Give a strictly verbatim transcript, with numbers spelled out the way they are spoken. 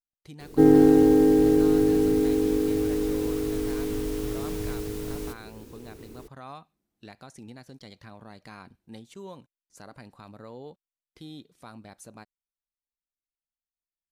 ที่น่าค้นหาและก็น่าสนใจที่เกมประโยชน์นะครับพร้อมกับรับฟังผลงานเพลงเพราะๆและก็สิ่งที่น่าสนใจจากทางรายการในช่วงสารพันความรู้ที่ฟังแบบสบาย